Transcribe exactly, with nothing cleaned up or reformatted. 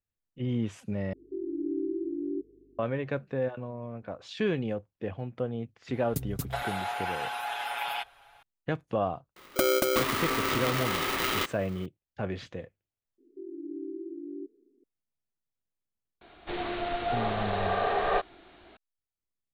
いいっすね。アメリカって、あの、なんか、州によって本当に違うってよく聞くんですけど、やっぱ、やっぱ結構違うもんなんですか、実際に旅して。うんうんうん。